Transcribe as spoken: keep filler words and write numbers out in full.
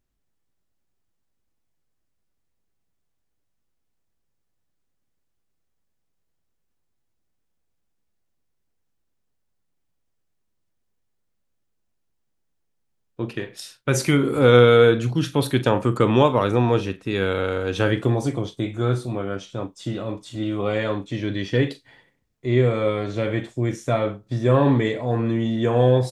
Ok. Parce que euh, du coup, je pense que tu es un peu comme moi. Par exemple, moi, j'étais, euh, j'avais commencé quand j'étais gosse. On m'avait acheté un petit, un petit livret, un petit jeu d'échecs. Et euh, j'avais trouvé ça bien, mais ennuyant.